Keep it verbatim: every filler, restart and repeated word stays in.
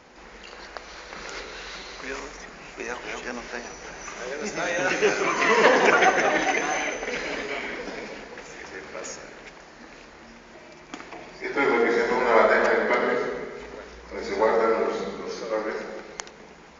Cuidado, cuidado, cuidado, ya no está. Ya no está, ya. ¿Qué se pasa? Esto es lo que se llama una bandeja de panes, donde se guardan los, los panes.